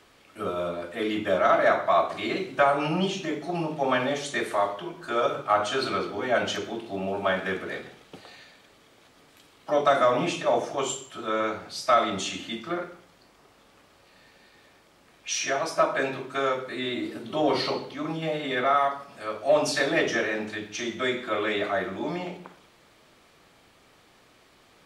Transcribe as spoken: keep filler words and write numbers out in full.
eliberarea patriei, dar nici de cum nu pomenește faptul că acest război a început cu mult mai devreme. Protagoniștii au fost Stalin și Hitler, și asta pentru că douăzeci și opt iunie era o înțelegere între cei doi călăi ai lumii,